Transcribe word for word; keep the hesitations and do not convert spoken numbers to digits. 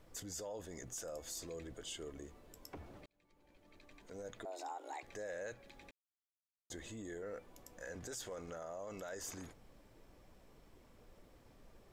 It's resolving itself slowly but surely. And that goes on like that to here, and this one now nicely